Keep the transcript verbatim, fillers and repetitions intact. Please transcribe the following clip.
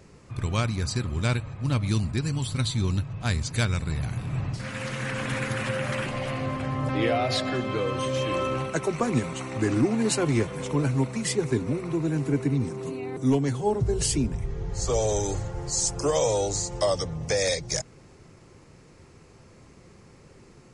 Probar y hacer volar un avión de demostración a escala real. The Oscar goes to... Acompáñanos de lunes a viernes con las noticias del mundo del entretenimiento. Lo mejor del cine. So, Skrulls are the bad guys.